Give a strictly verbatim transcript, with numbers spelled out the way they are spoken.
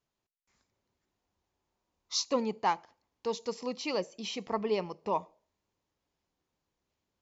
что не так то что случилось ищи проблему то